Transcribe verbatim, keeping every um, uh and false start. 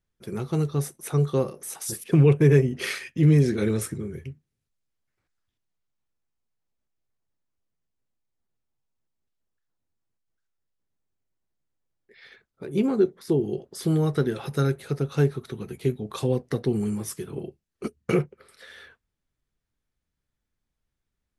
で、なかなか参加させてもらえないイメージがありますけどね。今でこそ、そのあたりは働き方改革とかで結構変わったと思いますけど、